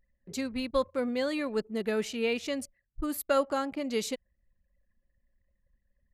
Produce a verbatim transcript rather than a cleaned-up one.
Two people familiar with negotiations who spoke on condition